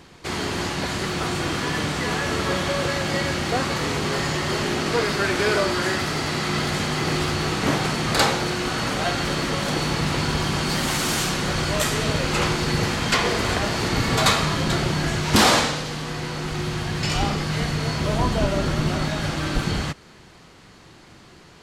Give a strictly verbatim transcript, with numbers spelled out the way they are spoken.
Looking pretty good over here.